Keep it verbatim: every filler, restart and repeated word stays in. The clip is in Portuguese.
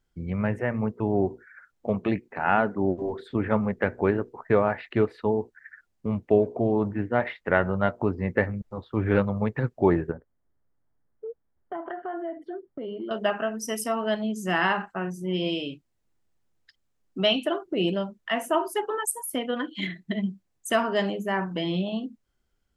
E, mas é muito complicado, suja muita coisa, porque eu acho que eu sou um pouco desastrado na cozinha, termino sujando muita coisa. Dá para fazer tranquilo, dá para você se organizar, fazer bem tranquilo. É só você começar cedo, né? Se organizar bem